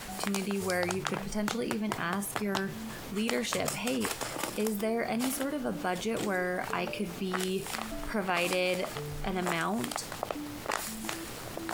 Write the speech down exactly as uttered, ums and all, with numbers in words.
opportunity where you could potentially even ask your leadership, hey, is there any sort of a budget where I could be provided an amount